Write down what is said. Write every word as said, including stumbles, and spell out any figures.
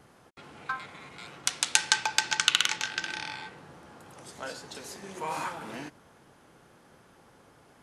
Fuck, man.